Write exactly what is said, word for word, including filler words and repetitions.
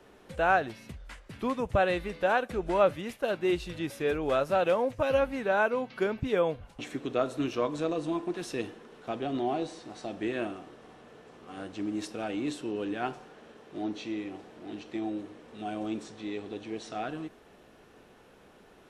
Thales. Tudo para evitar que o Boa Vista deixe de ser o azarão para virar o campeão. Dificuldades nos jogos elas vão acontecer. Cabe a nós a saber administrar isso, olhar onde, onde tem um maior índice de erro do adversário.